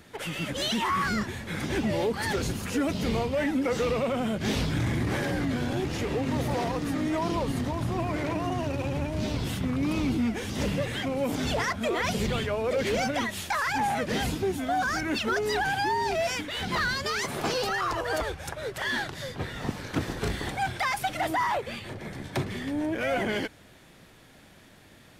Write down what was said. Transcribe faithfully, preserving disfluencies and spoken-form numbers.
僕たち付き合って長いんだから、今日こそ熱い夜を過ごそうよ。付き合ってないし、っていうかもう気持ち悪い。離してよ。出してください。